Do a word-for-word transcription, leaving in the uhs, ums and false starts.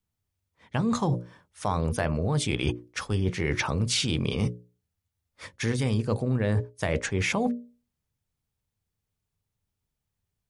然后放在模具里吹制成器皿。只见一个工人在吹烧